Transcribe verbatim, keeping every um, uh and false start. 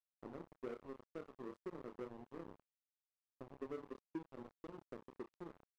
A month ago, he was sent to a similar brain injury, and he delivered a speech on the same subject at church.